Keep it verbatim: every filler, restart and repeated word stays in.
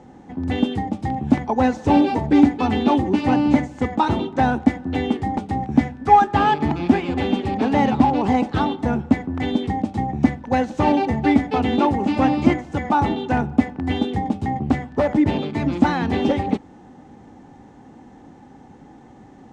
Well, sober people knows what it's about. Uh, going down to the crib and let it all hang out. Uh, well, sober people knows what it's about. Uh, where people give them sign and take it.